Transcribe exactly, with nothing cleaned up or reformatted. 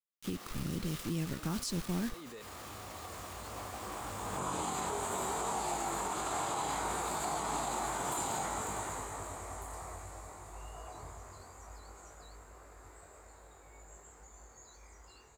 He could if he ever got so far.